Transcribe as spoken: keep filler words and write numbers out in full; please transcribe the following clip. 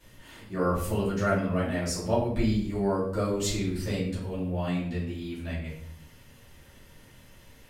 You're full of adrenaline right now. So what would be your go-to thing to unwind in the evening?